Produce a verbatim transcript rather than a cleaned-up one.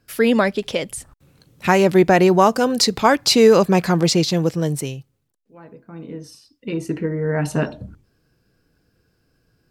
Free Market Kids. Hi, everybody. Welcome to part two of my conversation with Lindsay. Why Bitcoin is a superior asset.